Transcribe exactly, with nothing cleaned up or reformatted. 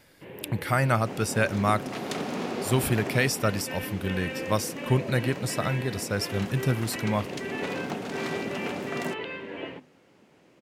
Und keiner hat bisher im Markt so viele Case Studies offengelegt, was Kundenergebnisse angeht. Das heißt, wir haben Interviews gemacht